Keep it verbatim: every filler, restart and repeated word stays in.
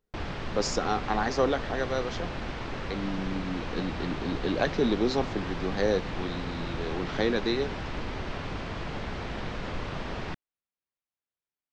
بس أ أنا عايز أقول لك حاجة بقى يا باشا، ال ال ال ال الأكل اللي بيظهر في الفيديوهات وال والخايلة ديّة